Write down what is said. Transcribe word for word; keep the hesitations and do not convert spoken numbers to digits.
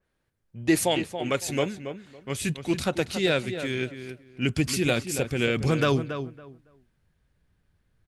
défendre, défendre au maximum, au maximum. Ensuite, ensuite contre-attaquer contre avec euh, le petit là qui s'appelle euh, Brandao.